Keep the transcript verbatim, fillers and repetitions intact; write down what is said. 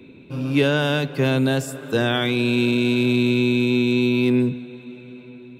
إياك نستعين